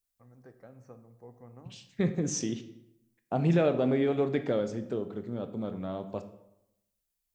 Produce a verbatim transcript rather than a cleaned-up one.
Realmente cansan un poco, ¿no? Sí. A mí la verdad me dio dolor de cabeza y todo. Creo que me va a tomar una pastilla